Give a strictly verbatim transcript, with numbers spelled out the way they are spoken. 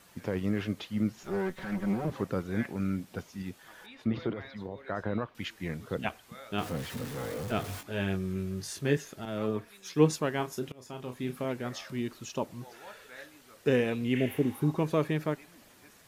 italienischen Teams äh, kein Kanonenfutter sind und dass sie ist nicht so, dass die überhaupt gar kein Rugby spielen können. Ja, ja. ja ähm, Smith, äh, Schluss war ganz interessant auf jeden Fall, ganz schwierig zu stoppen. Ähm, jemand für die Zukunft auf jeden Fall